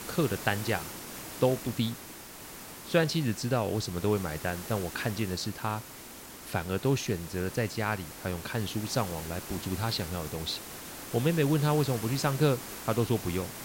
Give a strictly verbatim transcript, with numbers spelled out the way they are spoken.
课的单价都不低。虽然妻子知道我什么都会买单，但我看见的是她反而都选择在家里，还用看书上网来补足她想要的东西。我妹妹问她为什么不去上课，她都说不用，